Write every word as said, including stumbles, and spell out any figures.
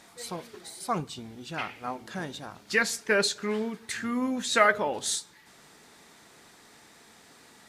上上紧一下，然后看一下。Just screw two circles.